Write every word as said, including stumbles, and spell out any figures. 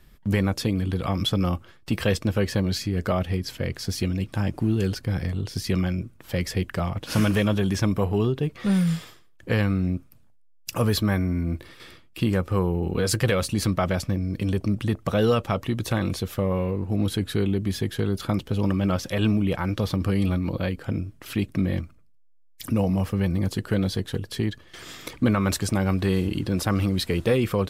vender tingene lidt om, så når de kristne for eksempel siger, God hates facts, så siger man ikke, nej, Gud elsker alle, så siger man, facts hate God. Så man vender det ligesom på hovedet, ikke? Mm. Øhm, og hvis man kigger på, ja, så kan det også ligesom bare være sådan en, en lidt, lidt bredere paraplybetegnelse for homoseksuelle, biseksuelle, transpersoner, men også alle mulige andre, som på en eller anden måde er i konflikt med normer og forventninger til køn og seksualitet. Men når man skal snakke om det i den sammenhæng, vi skal i dag, i forhold